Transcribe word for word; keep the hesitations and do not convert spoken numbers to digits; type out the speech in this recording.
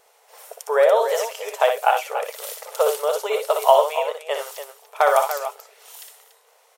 Braille is a Q-type asteroid, composed mostly of olivine and pyroxene.